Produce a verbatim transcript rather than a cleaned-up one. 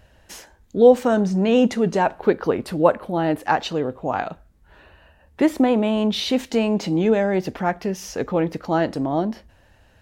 Law firms need to adapt quickly to what clients actually require. This may mean shifting to new areas of practice according to client demand.